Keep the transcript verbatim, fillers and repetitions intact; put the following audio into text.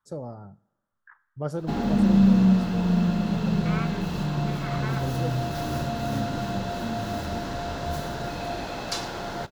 Eso va, va a ser un, va a ser un coñazo.